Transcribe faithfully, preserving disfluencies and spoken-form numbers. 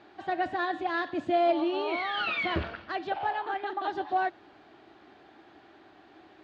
Sagasaan si Ate Selly. Sa, andyan pa naman yung mga support